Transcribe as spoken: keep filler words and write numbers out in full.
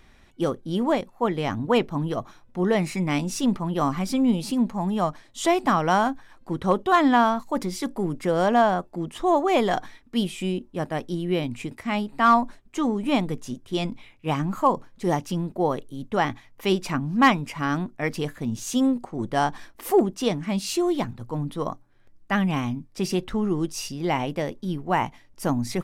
有一位或两位朋友，不论是男性朋友还是女性朋友，摔倒了，骨头断了，或者是骨折了，骨错位了，必须要到医院去开刀，住院个几天，然后就要经过一段非常漫长而且很辛苦的复健和休养的工作。当然，这些突如其来的意外总是